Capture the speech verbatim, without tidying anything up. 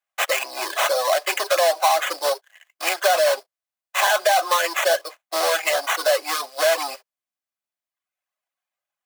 they use. So I think if at all possible, you've got to have that mindset beforehand so that you're ready